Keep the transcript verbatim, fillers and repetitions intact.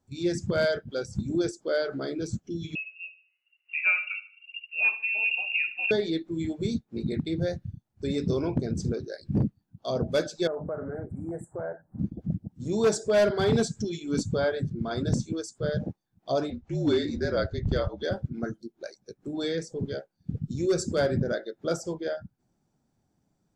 v square plus u square minus two u, ये to you भी negative है तो ये दोनों कैंसिल हो जाएंगे और बच गया ऊपर में v square u square minus two you square is minus you square और टू ए इधर आके क्या हो गया मल्टीप्लाई, तो टू ए हो गया, u स्क्वायर इधर आके प्लस हो गया,